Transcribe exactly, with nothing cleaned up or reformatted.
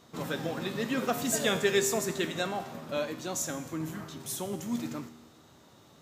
En fait, bon, les, les biographies, ce qui est intéressant, c'est qu'évidemment, euh, eh bien, c'est un point de vue qui, sans doute, est un